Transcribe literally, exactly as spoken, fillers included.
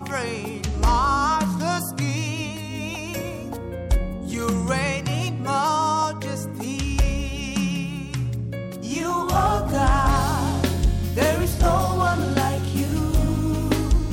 brain lies the scheme. Your reigning majesty. You are God. There is no one like you.